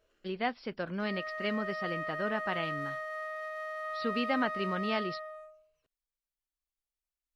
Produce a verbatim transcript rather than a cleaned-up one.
La realidad se tornó en extremo desalentadora para Emma. Su vida matrimonial y su